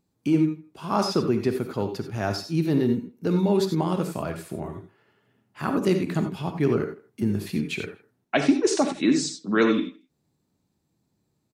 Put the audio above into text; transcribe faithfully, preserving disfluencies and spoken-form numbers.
impossibly difficult to pass even in the most modified form, how would they become popular in the future? I think this stuff is really